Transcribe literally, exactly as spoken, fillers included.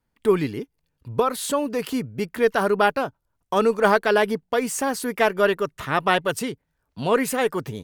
टोलीले वर्षौँदेखि विक्रेताहरूबाट अनुग्रहका लागि पैसा स्वीकार गरेको थाहा पाएपछि म रिसाएको थिएँ।